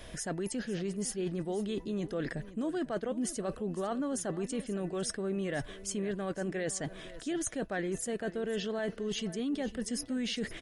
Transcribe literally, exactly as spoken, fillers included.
событиях из жизни Средней Волги и не только. Новые подробности вокруг главного события финно-угорского мира – Всемирного конгресса. Кировская полиция, которая желает получить деньги от протестующих,